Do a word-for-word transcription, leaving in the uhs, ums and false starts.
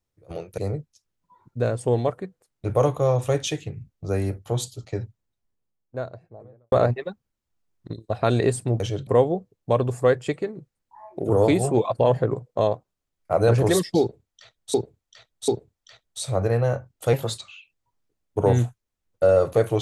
يبقى منتج جامد. ده سوبر ماركت؟ البركة فرايد تشيكن زي بروست كده. لا احنا عندنا بقى هنا محل اسمه شركة برافو، برضه فرايد تشيكن، ورخيص برافو. واسعاره حلوه اه. عندنا مش هتلاقيه بروست. مشهور. بص بص بص، احنا عندنا هنا فايف ستار. برافو. امم. آه فايف